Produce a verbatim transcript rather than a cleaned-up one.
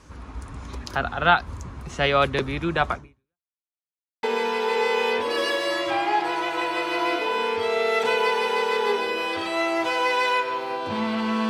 Harap-harap saya order biru dapat biru.